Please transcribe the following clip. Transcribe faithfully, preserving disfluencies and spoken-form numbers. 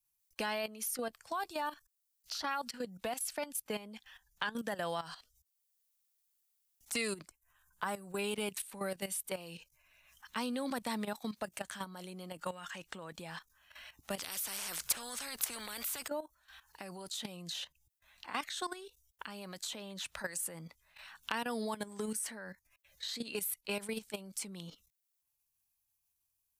Gaya ni Sue at Claudia, childhood best friends din ang dalawa. Dude, I waited for this day. I know madami akong pagkakamali na nagawa kay Claudia, but as I have told her two months ago, I will change. Actually, I am a changed person. I don't want to lose her. She is everything to me.